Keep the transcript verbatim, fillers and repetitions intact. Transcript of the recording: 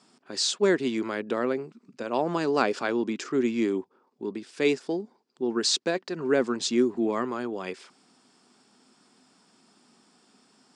I swear to you, my darling, that all my life I will be true to you, will be faithful, will respect and reverence you who are my wife.